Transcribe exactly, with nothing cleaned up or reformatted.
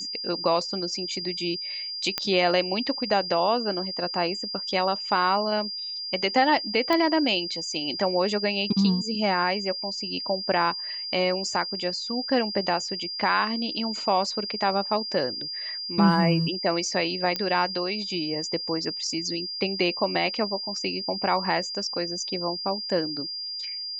eu gosto no sentido de, de que ela é muito cuidadosa no retratar isso, porque ela fala é, detalha- detalhadamente, assim. Então, hoje eu ganhei Uhum. quinze reais e eu consegui comprar é, um saco de açúcar, um pedaço de carne e um fósforo que estava faltando. Mas, Uhum. então, isso aí vai durar dois dias. Depois eu preciso entender como é que eu vou conseguir comprar o resto das coisas que vão faltando.